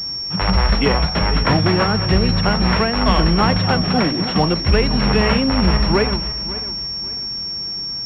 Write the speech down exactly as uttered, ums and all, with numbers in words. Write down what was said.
Yeah. Oh, we are daytime friends and nighttime fools. Wanna play this game? Break.